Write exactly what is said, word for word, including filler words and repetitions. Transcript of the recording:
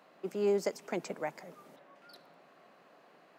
Views its printed record.